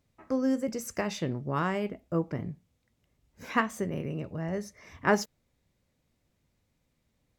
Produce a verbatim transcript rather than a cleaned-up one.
blew the discussion wide open. Fascinating it was. As